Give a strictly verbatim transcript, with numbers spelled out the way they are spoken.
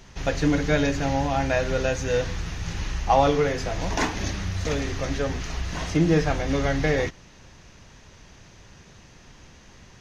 పచ్చిమిరకాయలు వేసాము and as well as ఆవాలు కూడా వేసాము. సో ఇది కొంచెం సిమ్ చేసాము ఎందుకంటే